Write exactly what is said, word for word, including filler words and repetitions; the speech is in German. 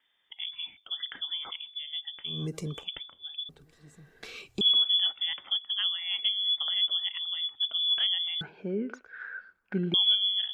mit den hält